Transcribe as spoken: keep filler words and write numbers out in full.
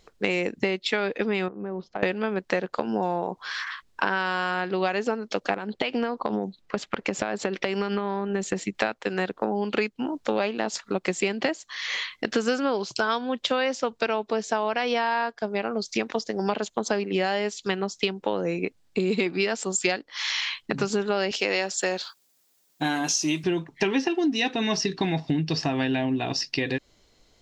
Eh, de hecho, eh, me, me gustaba irme a meter como a lugares donde tocaran tecno, como pues porque sabes, el tecno no necesita tener como un ritmo, tú bailas lo que sientes. Entonces me gustaba mucho eso, pero pues ahora ya cambiaron los tiempos, tengo más responsabilidades, menos tiempo de eh, vida social, entonces lo dejé de hacer. Ah, sí, pero tal vez algún día podemos ir como juntos a bailar a un lado si quieres.